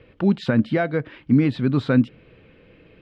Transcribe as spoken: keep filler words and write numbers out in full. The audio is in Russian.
Путь Сантьяго имеется в виду Сантьяго.